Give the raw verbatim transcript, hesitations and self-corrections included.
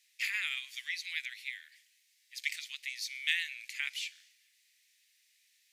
Have, the reason why they're here, is because what these men capture